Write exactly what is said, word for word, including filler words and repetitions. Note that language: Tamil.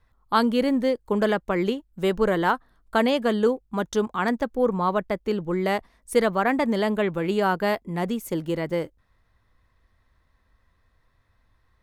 அங்கிருந்து குண்டலப்பள்ளி, வெபுரலா, கனேகல்லு மற்றும் அனந்தபூர் மாவட்டத்தில் உள்ள சில வறண்ட நிலங்கள் வழியாக நதி செல்கிறது.